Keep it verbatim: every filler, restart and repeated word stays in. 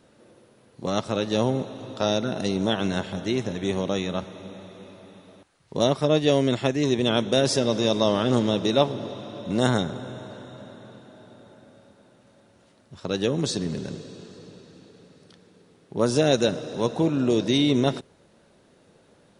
وأخرجه قال أي معنى حديث أبي هريرة. وأخرجه من حديث ابن عباس رضي الله عنهما بلفظ نهى، أخرجه مسلم لنا، وزاد وكل ذي مخ